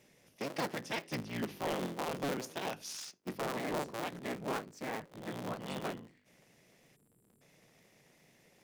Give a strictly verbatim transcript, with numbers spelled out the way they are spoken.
I think I protected you from one of those thefts. If I recall correctly. You did once, yeah. You did once.